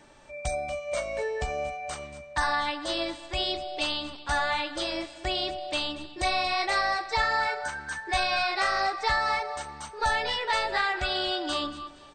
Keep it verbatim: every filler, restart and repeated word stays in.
Are you sleeping? Are you sleeping? Little John, Little John, morning bells are ringing.